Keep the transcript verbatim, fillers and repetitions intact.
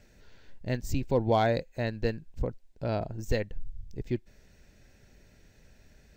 and C for Y, and then for uh, Z. If you